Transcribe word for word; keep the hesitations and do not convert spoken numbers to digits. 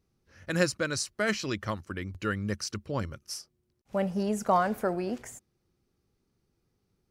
and has been especially comforting during Nick's deployments. When he's gone for weeks,